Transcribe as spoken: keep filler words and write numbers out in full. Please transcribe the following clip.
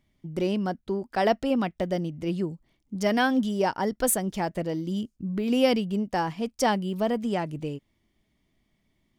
ದ್ರೆ ಮತ್ತು ಕಳಪೆ ಮಟ್ಟದ ನಿದ್ರೆಯು ಜನಾಂಗೀಯ ಅಲ್ಪಸಂಖ್ಯಾತರಲ್ಲಿ ಬಿಳಿಯರಿಗಿಂತ ಹೆಚ್ಚಾಗಿ ವರದಿಯಾಗಿದೆ.